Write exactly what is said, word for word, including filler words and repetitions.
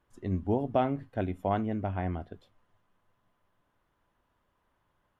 In Burbank, Kalifornien beheimatet.